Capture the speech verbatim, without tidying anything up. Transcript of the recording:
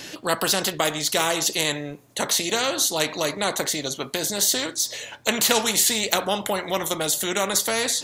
represented by these guys in tuxedos, like like not tuxedos, but business suits, until we see at one point one of them has food on his face.